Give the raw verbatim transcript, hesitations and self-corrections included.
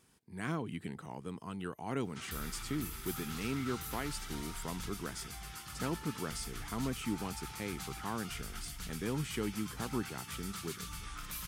Now you can call them on your auto insurance too with the Name Your Price tool from Progressive. Tell Progressive how much you want to pay for car insurance, and they'll show you coverage options with it.